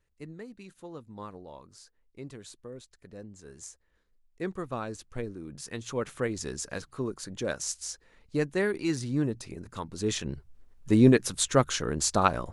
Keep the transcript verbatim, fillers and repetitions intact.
It may be full of monologues, interspersed cadenzas, improvised preludes, and short phrases, as Kulik suggests, yet there is unity in the composition, the units of structure and style.